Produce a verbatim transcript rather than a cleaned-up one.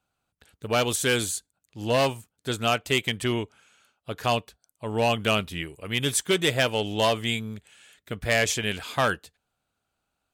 The Bible says love does not take into account a wrong done to you. I mean, it's good to have a loving, compassionate heart.